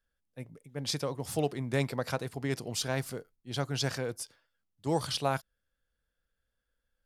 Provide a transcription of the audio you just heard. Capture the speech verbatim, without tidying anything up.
Ik, ik ben, zit er ook nog volop in denken, maar ik ga het even proberen te omschrijven. Je zou kunnen zeggen het doorgeslagen